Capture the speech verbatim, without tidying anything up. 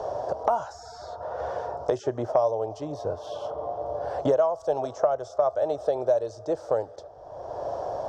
to us. They should be following Jesus. Yet often we try to stop anything that is different